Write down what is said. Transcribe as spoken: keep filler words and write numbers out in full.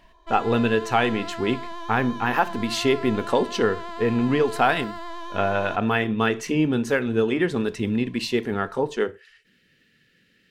that limited time each week, I'm I have to be shaping the culture in real time. Uh, and my my team, and certainly the leaders on the team, need to be shaping our culture.